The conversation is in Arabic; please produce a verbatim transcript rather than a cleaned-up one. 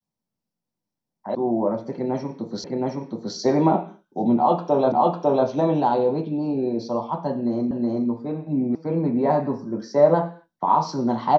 وانا افتكر ان انا شفته في افتكر ان انا شفته في السينما، ومن اكتر من اكتر الافلام اللي عجبتني صراحه ان إن- انه فيلم فيلم بيهدف لرساله في عصرنا الحالي.